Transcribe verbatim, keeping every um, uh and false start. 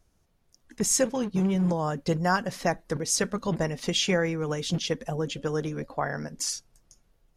The civil union law did not affect the reciprocal beneficiary relationship eligibility requirements.